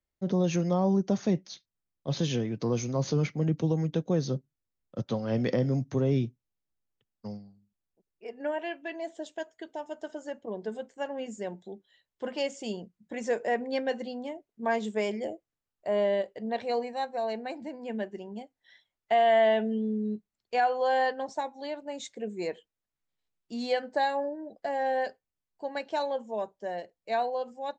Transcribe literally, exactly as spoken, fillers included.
no telejornal e está feito. Ou seja, e o telejornal sabemos que manipula muita coisa. Então é, me- é mesmo por aí. Não... Não era bem nesse aspecto que eu estava-te a fazer pergunta. Eu vou-te dar um exemplo. Porque é assim, por exemplo, a minha madrinha mais velha, eh, na realidade ela é mãe da minha madrinha, ahm, ela não sabe ler nem escrever. E então, ah, como é que ela vota? Ela vota